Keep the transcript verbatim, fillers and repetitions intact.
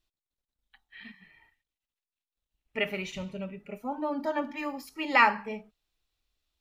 Preferisce un tono più profondo o un tono più squillante?